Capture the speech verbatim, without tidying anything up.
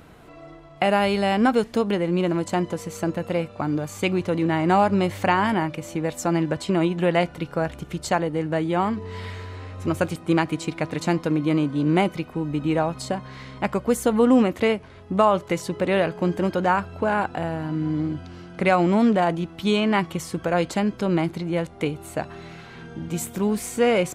Era il nove ottobre del millenovecentosessantatré quando, a seguito di una enorme frana che si versò nel bacino idroelettrico artificiale del Vajont, sono stati stimati circa trecento milioni di metri cubi di roccia. Ecco, questo volume tre volte superiore al contenuto d'acqua ehm, creò un'onda di piena che superò i cento metri di altezza. Distrusse e